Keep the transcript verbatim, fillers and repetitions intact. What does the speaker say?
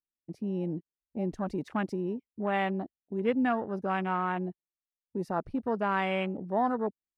in twenty twenty when we didn't know what was going on. We saw people dying, vulnerable